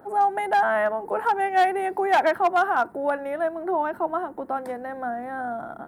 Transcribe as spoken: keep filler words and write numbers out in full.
เศร้าไม่ได้มึงกูทำยังไงดีกูอยากให้เขามาหากูวันนี้เลยมึงโทรให้เขามาหากูตอนเย็นได้ไหมอ่ะ